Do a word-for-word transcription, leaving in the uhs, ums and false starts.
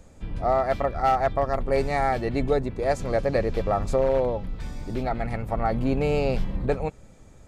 uh, Apple, uh, Apple CarPlay-nya. Jadi gue G P S ngeliatnya dari tip langsung. Jadi nggak main handphone lagi nih. Dan